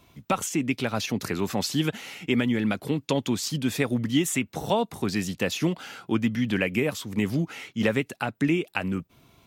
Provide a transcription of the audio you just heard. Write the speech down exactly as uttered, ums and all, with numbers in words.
Par ses déclarations très offensives, Emmanuel Macron tente aussi de faire oublier ses propres hésitations. Au début de la guerre, souvenez-vous, il avait appelé à ne